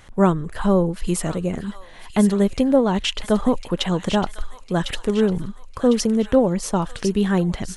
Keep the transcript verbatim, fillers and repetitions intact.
"Rum Cove," he said again, and lifting the latch to the hook which held it up, left the room, closing the door softly behind him.